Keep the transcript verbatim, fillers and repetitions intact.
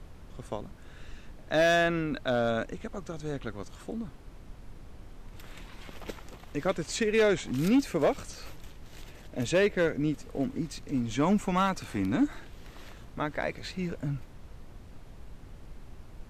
gevallen. En uh, ik heb ook daadwerkelijk wat gevonden. Ik had dit serieus niet verwacht. En zeker niet om iets in zo'n formaat te vinden. Maar kijk eens hier een